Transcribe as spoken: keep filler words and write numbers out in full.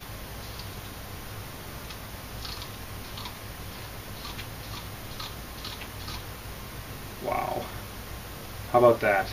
Wow. How about that?